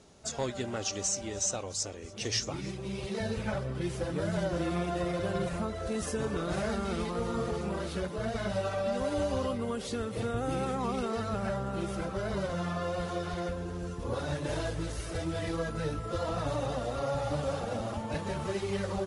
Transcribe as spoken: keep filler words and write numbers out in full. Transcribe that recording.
های مجلسی سراسر کشور.